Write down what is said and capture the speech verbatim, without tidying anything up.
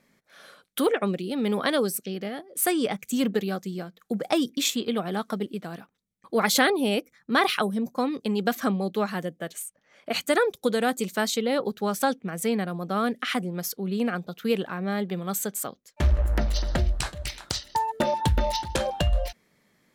طول عمري من وأنا وصغيرة سيئة كتير بالرياضيات وبأي إشي إله علاقة بالإدارة، وعشان هيك ما رح أوهمكم إني بفهم موضوع هذا الدرس. احترمت قدراتي الفاشلة وتواصلت مع زينة رمضان، أحد المسؤولين عن تطوير الأعمال بمنصة صوت.